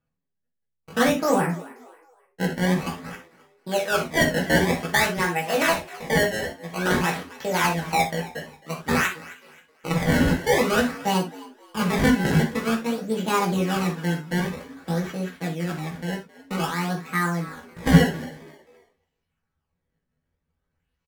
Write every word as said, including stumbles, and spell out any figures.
twenty-four. Five numbers, isn't it? And one has two eyes and a head. That he's got to be one of the faces for your wild college